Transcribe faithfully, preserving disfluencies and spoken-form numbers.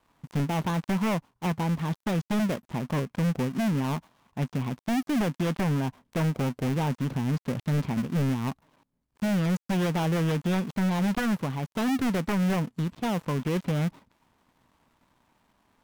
疫情爆发之后，奥班他率先的采购中国疫苗，而且还亲自的接种了中国国药集团所生产的疫苗。今年四月到六月间，匈牙利政府还三度的动用一票否决权，